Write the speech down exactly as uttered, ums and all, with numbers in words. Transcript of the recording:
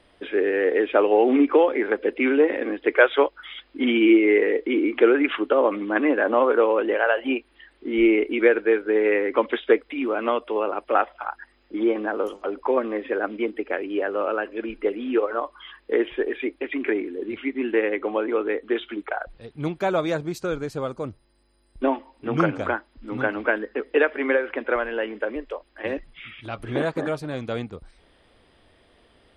es, eh, es algo único, irrepetible en este caso, y, y que lo he disfrutado a mi manera, ¿no? Pero llegar allí y, y ver desde con perspectiva, ¿no? Toda la plaza llena, los balcones, el ambiente que había, lo, el griterío, ¿no? Es, es, es increíble, difícil de, como digo, de, de explicar. Eh, ¿Nunca lo habías visto desde ese balcón? No, nunca, nunca, nunca, nunca. nunca. Era la primera vez que entraba en el ayuntamiento, ¿eh? La primera vez que entrabas en el ayuntamiento.